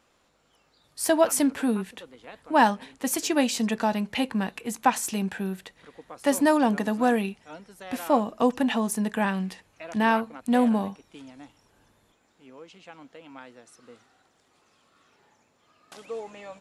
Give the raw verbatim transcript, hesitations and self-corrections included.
So what's improved? Well, the situation regarding pig muck is vastly improved. There's no longer the worry. Before, open holes in the ground. Now, no more.